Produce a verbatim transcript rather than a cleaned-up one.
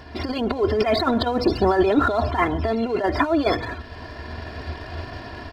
司令部曾在上周举行了联合反登陆的操演。